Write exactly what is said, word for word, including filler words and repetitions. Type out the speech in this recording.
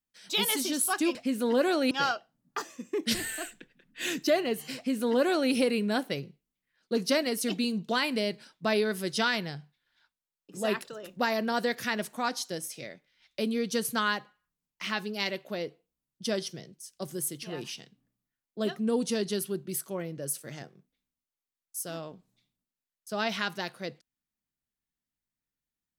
Janice, this is just stupid. He's literally no. Janice, he's literally hitting nothing. Like, Janice, you're being blinded by your vagina. Exactly. Like, by another kind of crotch dust here. And you're just not having adequate judgment of the situation. Yeah. Like, yep. no judges would be scoring this for him. So, so I have that crit.